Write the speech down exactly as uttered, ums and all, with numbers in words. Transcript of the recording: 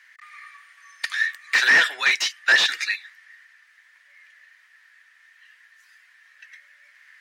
Claire waited patiently.